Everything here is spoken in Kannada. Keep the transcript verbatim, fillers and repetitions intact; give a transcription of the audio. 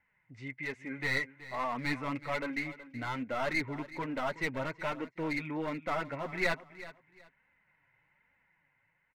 ಜಿ ಪಿ ಎಸ್ ಇಲ್ದೆ ಆ ಅಮೆಜಾನ್ ಕಾಡಲ್ಲಿ ನಾನ್ ದಾರಿ ಹುಡುಕೊಂಡು ಆಚೆ ಬರಕ್ಕಾಗುತ್ತೋ ಇಲ್ವೋ ಅಂತ ಗಾಬರಿ ಆಗ್ತಿ